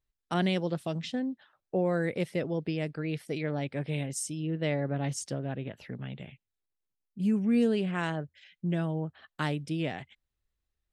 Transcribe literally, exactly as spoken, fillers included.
unable to function, or if it will be a grief that you're like, okay, I see you there, but I still got to get through my day. You really have no idea.